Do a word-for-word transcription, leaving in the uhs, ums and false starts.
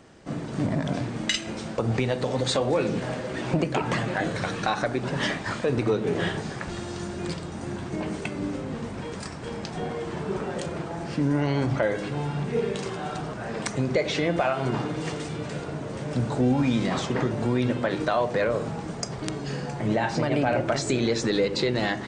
Yeah. Pag binato ko to sa wall, hindi kita. Kakabit ka. Hindi ko. Hmm, okay. Yung texture niya parang gooey na, super gooey na palitaw, pero ang lasa niya parang pastillas de leche na